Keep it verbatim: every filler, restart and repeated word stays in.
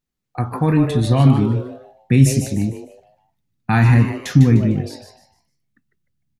According to Zombie, basically, I had two ideas.